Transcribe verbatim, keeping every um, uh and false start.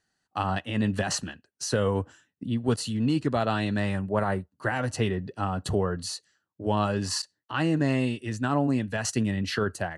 uh, and investment. So you, what's unique about I M A and what I gravitated uh, towards was I M A is not only investing in InsurTech,